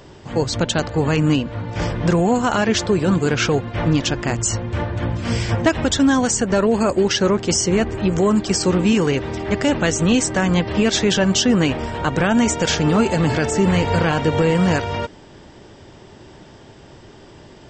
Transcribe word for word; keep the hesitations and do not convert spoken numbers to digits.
з пачатку вайны. Другога арышту ён вырашыў не чакаць. Так пачыналася дарога ў шырокі свет Івонкі Сурвілы, якая пазней стане першай жанчынай, абранай старшынёй эміграцыйнай рады бэ эн эр.